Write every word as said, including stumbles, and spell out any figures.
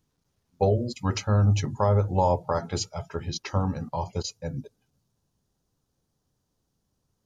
Bowles returned to private law practice after his term in office ended.